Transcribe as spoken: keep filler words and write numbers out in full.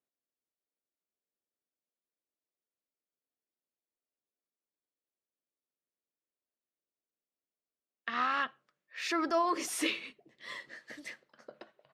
啊，什么东西？